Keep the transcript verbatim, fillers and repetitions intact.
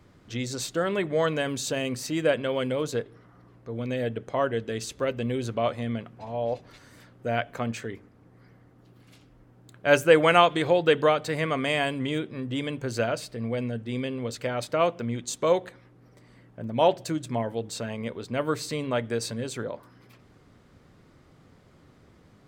Jesus sternly warned them, saying, "See that no one knows it." But when they had departed, they spread the news about him in all that country. As they went out, behold, they brought to him a man mute and demon-possessed. And when the demon was cast out, the mute spoke. And the multitudes marveled, saying, "It was never seen like this in Israel."